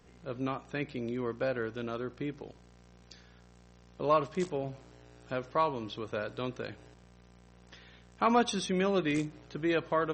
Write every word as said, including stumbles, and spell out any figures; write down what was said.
of not thinking you are better than other people. A lot of people have problems with that, don't they? How much is humility to be a part of